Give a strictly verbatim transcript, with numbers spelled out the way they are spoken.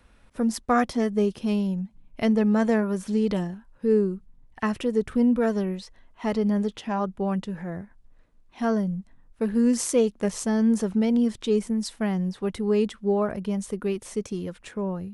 From Sparta they came, and their mother was Leda, who, after the twin brothers, had another child born to her, Helen, for whose sake the sons of many of Jason's friends were to wage war against the great city of Troy.